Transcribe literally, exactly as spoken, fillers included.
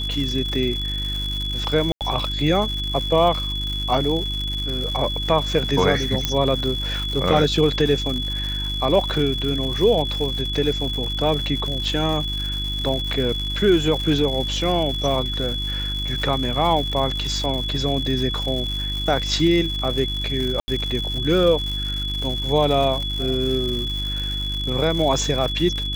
qu'ils étaient vraiment à rien à part allô, euh, à part faire des ouais. allô, donc voilà, de, de ouais. parler sur le téléphone. Alors que de nos jours, on trouve des téléphones portables qui contiennent donc euh, plusieurs plusieurs options. On parle de, du caméra, on parle qu'ils sont qu'ils ont des écrans tactiles avec euh, avec des couleurs. Donc voilà, euh, vraiment assez rapide.